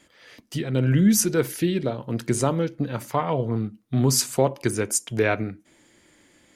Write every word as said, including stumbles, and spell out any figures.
Die Analyse der Fehler und gesammelten Erfahrungen muss fortgesetzt werden.